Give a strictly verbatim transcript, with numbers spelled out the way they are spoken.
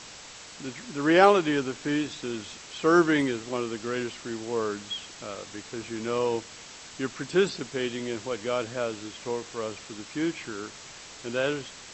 The, the reality of the feast is serving is one of the greatest rewards uh, because you know you're participating in what God has in store for us for the future, and that is